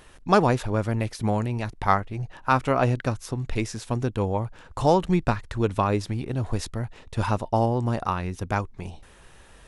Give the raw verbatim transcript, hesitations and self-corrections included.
My wife, however, next morning at parting, after I had got some paces from the door, called me back to advise me in a whisper to have all my eyes about me.